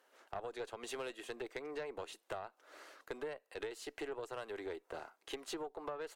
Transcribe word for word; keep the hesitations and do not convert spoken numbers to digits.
아버지가 점심을 해주시는데 굉장히 멋있다. 근데 레시피를 벗어난 요리가 있다. 김치볶음밥에